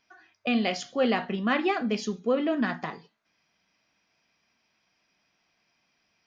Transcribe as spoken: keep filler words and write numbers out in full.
en la escuela primaria de su pueblo natal.